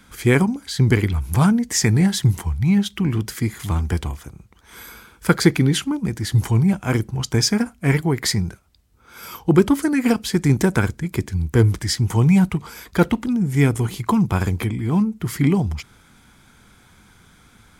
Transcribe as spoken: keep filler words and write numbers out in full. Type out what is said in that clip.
αφιέρωμα συμπεριλαμβάνει τις εννέα συμφωνίες του Λούντβιχ βαν Μπετόβεν. Θα ξεκινήσουμε με τη συμφωνία αριθμός τέσσερα, έργο εξήντα. Ο Μπετόβεν έγραψε την τέταρτη και την πέμπτη συμφωνία του κατόπιν διαδοχικών παραγγελιών του φιλόμου.